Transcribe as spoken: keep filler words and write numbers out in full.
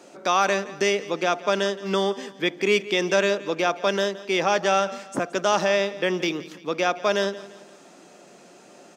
ਕਾਰ ਦੇ ਵਿਗਿਆਪਨ ਨੂੰ ਵਿਕਰੀ ਕੇਂਦਰ ਵਿਗਿਆਪਨ ਕਿਹਾ ਜਾ ਸਕਦਾ ਹੈ। ਡੰਡੀ ਵਿਗਿਆਪਨ